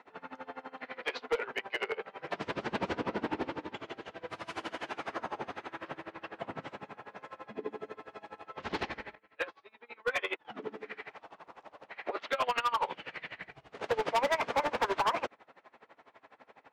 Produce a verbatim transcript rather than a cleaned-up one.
This better be good. S C V ready. What's going on?